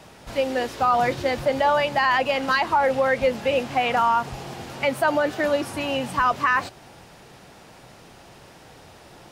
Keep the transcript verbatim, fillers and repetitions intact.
The scholarships and knowing that, again, my hard work is being paid off and someone truly sees how passionate